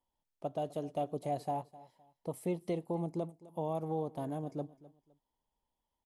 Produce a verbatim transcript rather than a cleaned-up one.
पता चलता है कुछ ऐसा, तो फिर तेरे को मतलब और वो होता है ना, मतलब